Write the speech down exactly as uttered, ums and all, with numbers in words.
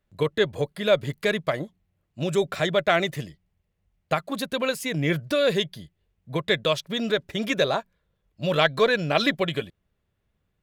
ଗୋଟେ ଭୋକିଲା ଭିକାରି ପାଇଁ ମୁଁ ଯୋଉ ଖାଇବାଟା ଆଣିଥିଲି, ତାକୁ ଯେତେବେଳେ ସିଏ ନିର୍ଦ୍ଦୟ ହେଇକି ଗୋଟେ ଡଷ୍ଟବିନ୍‌ରେ ଫିଙ୍ଗିଦେଲା, ମୁଁ ରାଗରେ ନାଲି ପଡ଼ିଗଲି ।